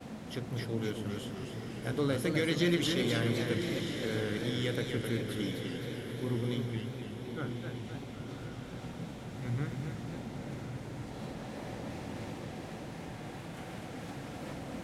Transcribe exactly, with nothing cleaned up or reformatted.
çıkmış oluyorsunuz. Yani dolayısıyla göreceli bir şey yani burada e, iyi ya da kötü değil. Grubun iyi. Hı hı.